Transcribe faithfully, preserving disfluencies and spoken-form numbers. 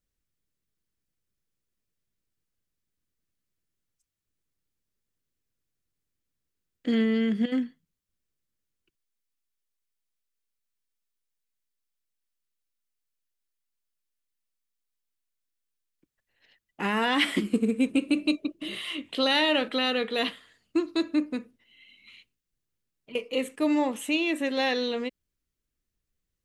Ujú. Ah, claro, claro, claro. E- Es como, sí, esa es la, la